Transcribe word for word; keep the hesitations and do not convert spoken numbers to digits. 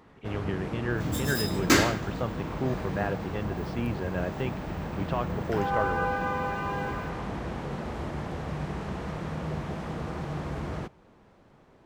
And you'll get entered, entered into a drawing for something cool for Matt at the end of the season. And I think we talked before we started with